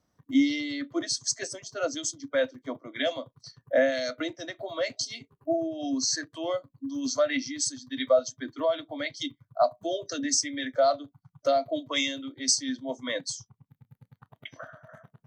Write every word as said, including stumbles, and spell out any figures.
E por isso fiz questão de trazer o Sindipetro aqui ao programa, é, para entender como é que o setor dos varejistas de derivados de petróleo, como é que a ponta desse mercado está acompanhando esses movimentos.